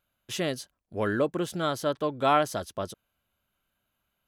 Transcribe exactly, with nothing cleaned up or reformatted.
तशेंच, व्हडलो प्रस्न आसा तो गाळ साचपाचो.